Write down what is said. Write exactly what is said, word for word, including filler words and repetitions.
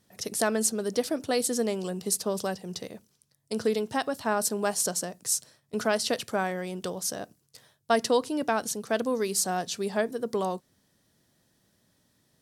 to examine some of the different places in England his tours led him to, including Petworth House in West Sussex and Christchurch Priory in Dorset. By talking about this incredible research, we hope that the blog